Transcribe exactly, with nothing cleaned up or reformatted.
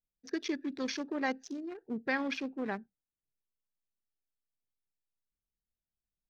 Est-ce que tu es plutôt chocolatine ou pain au chocolat?